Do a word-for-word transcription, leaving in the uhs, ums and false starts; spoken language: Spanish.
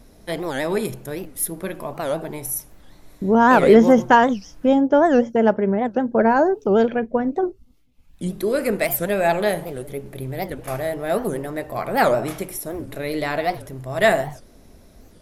de nuevo y estoy súper copada con eso. Wow, Eh, ¿les vos- estás viendo desde la primera temporada todo el recuento? y tuve que empezar a verla desde la tri- primera temporada de nuevo porque no me acordaba, viste que son re largas las temporadas.